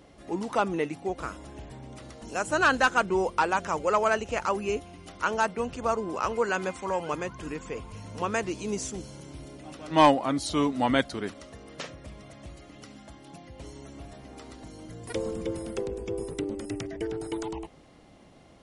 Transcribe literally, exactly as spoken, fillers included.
olu ka minɛliko kan nka san'an da ka don a la ka walawalali kɛ aw ye an ka don kibaru an k'o lamɛn fɔlɔ Mohamed Touré fɛ. Mohamed i ni su. Mau an su Mohamed Touré.